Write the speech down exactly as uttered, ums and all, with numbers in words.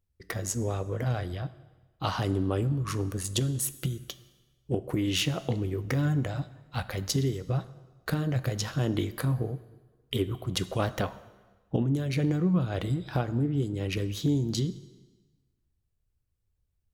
Omukazi wa buraaya aha nyuma y'omujumbuzi John Speke okwija omu Uganda akagireeba kandi akagihandiikaho ebikugikwataho. Omu nyanja Narubaare harimu ebyenyanja bingi